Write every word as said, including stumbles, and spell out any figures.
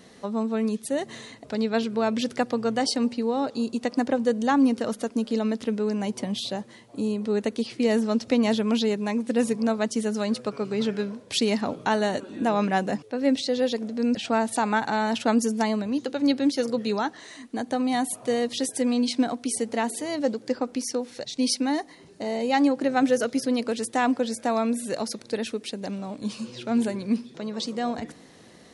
w Wolnicy, ponieważ była brzydka pogoda, siąpiło i, i tak naprawdę dla mnie te ostatnie kilometry były najcięższe i były takie chwile zwątpienia, że może jednak zrezygnować i zadzwonić po kogoś, żeby przyjechał, ale dałam radę. Powiem szczerze, że gdybym szła sama, a szłam ze znajomymi, to pewnie bym się zgubiła, natomiast wszyscy mieliśmy opisy trasy, według tych opisów szliśmy. Ja nie ukrywam, że z opisu nie korzystałam, korzystałam z osób, które szły przede mną i szłam za nimi, ponieważ ideą